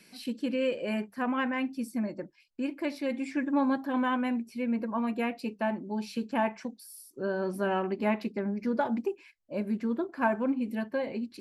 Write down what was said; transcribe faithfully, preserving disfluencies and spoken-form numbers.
Şekeri e, tamamen kesemedim. Bir kaşığa düşürdüm ama tamamen bitiremedim. Ama gerçekten bu şeker çok e, zararlı gerçekten vücuda. Bir de e, vücudun karbonhidrata hiç